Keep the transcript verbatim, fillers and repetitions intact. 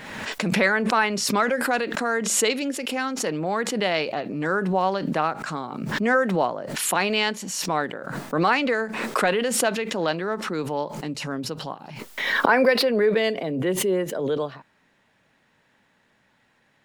Compare and find smarter credit cards, savings accounts, and more today at nerd wallet dot com. NerdWallet. Finance smarter. Reminder, credit is subject to lender approval and terms apply. I'm Gretchen Rubin, and this is A Little Happy.